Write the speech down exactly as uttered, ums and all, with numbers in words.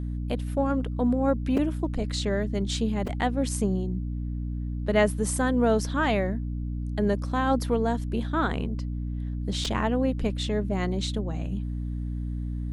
It formed a more beautiful picture than she had ever seen. But as the sun rose higher, and the clouds were left behind, the shadowy picture vanished away.